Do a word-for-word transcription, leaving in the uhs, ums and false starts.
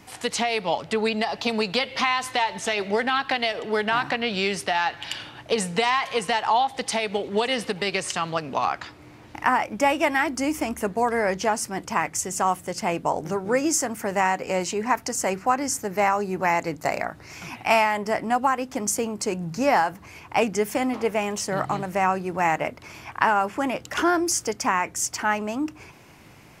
the table? Do we know, can we get past that and say we're not going to we're not yeah. going to use that? Is that is that off the table? What is the biggest stumbling block? Uh, Dagan, I do think the border adjustment tax is off the table. The reason for that is you have to say, what is the value added there? And uh, nobody can seem to give a definitive answer mm-hmm. on a value added. Uh, when it comes to tax timing,